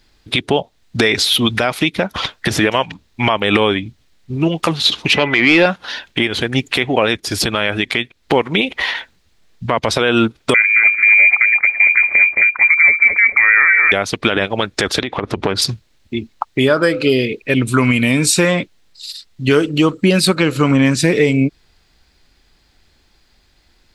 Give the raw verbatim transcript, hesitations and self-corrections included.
equipo de Sudáfrica que se llama Mamelodi. Nunca los he escuchado en mi vida y no sé ni qué jugadores existen ahí, así que por mí va a pasar el do- ya se pelearían como el tercer y cuarto puesto. Sí. Fíjate que el Fluminense, yo, yo pienso que el Fluminense en